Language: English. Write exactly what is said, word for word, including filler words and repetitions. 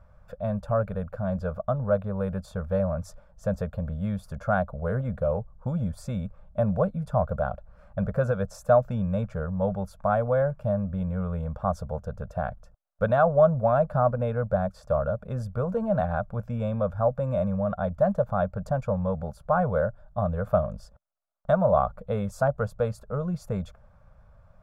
and targeted kinds of unregulated surveillance, since it can be used to track where you go, who you see, and what you talk about. And because of its stealthy nature, mobile spyware can be nearly impossible to detect. But now one Y Combinator-backed startup is building an app with the aim of helping anyone identify potential mobile spyware on their phones. Emaloc, a Cyprus-based early-stage